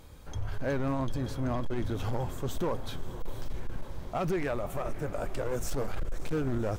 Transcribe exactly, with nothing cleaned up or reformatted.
är det någonting som jag inte riktigt har förstått. Jag tycker i alla fall att det verkar rätt så kul att